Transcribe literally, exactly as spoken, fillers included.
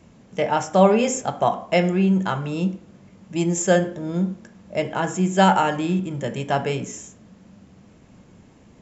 there are stories about Amrin Amin Vincent Ng and Aziza Ali in the database